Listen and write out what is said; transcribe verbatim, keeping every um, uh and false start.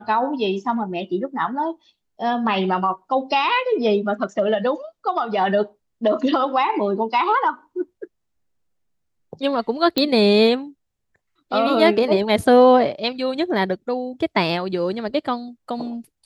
câu gì, xong rồi mẹ chị lúc nào cũng nói "Ơ, mày mà một câu cá cái gì mà thật sự là đúng, có bao giờ được được quá mười con cá đâu." Nhưng mà cũng có kỷ niệm. Em chỉ nhớ Ừ, kỷ niệm ngày xưa em vui nhất là được đu cái tàu dựa, nhưng mà cái con con